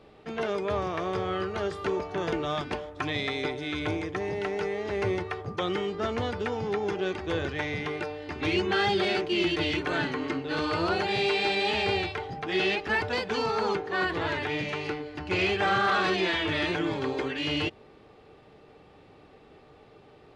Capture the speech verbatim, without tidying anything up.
नवाण सुखना स्नेही रे बंधन दूर करे विमल गिरि बंदो रे देखत दुख हरे के रायण रूढ़ी।